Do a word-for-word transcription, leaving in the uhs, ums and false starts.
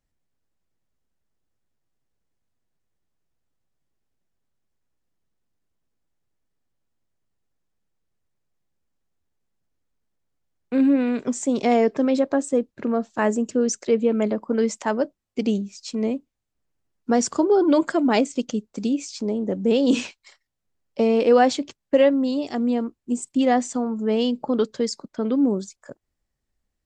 Uhum, sim, é, eu também já passei por uma fase em que eu escrevia melhor quando eu estava triste, né? Mas como eu nunca mais fiquei triste, né? Ainda bem, é, eu acho que pra mim a minha inspiração vem quando eu tô escutando música.